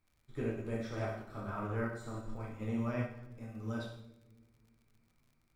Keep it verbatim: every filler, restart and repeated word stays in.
He's going to eventually have to come out of there at some point anyway, unless